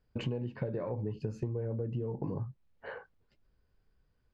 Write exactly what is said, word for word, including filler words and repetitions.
Schnelligkeit ja auch nicht. Das sehen wir ja bei dir auch immer.